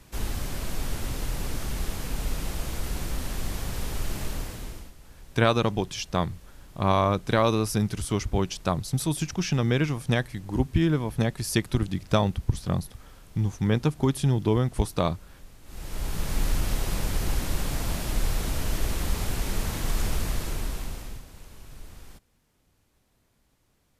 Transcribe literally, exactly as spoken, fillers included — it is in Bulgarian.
Трябва да работиш там. А, трябва да се интересуваш повече там. В смисъл, всичко ще намериш в някакви групи или в някакви сектори в дигиталното пространство. Но в момента, в който си неудобен, какво става?